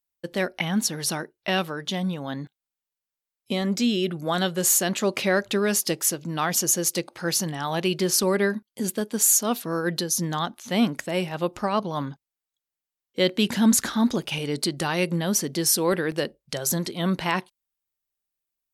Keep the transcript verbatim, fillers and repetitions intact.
that their answers are ever genuine. Indeed, one of the central characteristics of narcissistic personality disorder is that the sufferer does not think they have a problem. It becomes complicated to diagnose a disorder that doesn't impact